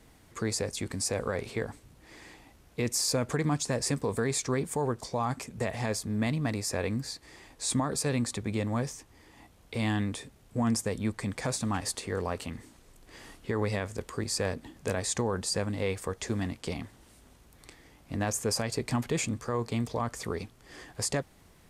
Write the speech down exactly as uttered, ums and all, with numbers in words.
presets you can set right here. It's uh, pretty much that simple, very straightforward clock that has many, many settings, smart settings to begin with, and ones that you can customize to your liking. Here we have the preset that I stored, seven A for two minute game. And that's the Cytic Competition Pro Game Clock three. A step